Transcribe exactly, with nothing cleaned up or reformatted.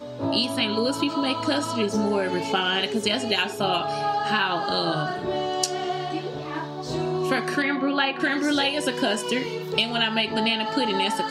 East Saint Louis people make custard is more refined, because yesterday I saw how uh, for creme brulee, creme brulee is a custard, and when I make banana pudding, that's a